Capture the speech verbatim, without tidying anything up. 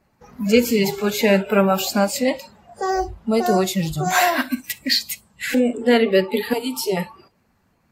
Дети здесь получают права в шестнадцать лет. Мы этого очень ждем. Да, ребят, переходите.